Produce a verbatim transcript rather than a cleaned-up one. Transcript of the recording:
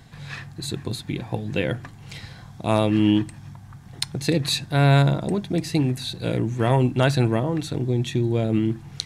There's supposed to be a hole there. Um, that's it. Uh, I want to make things uh, round, nice and round, so I'm going to um,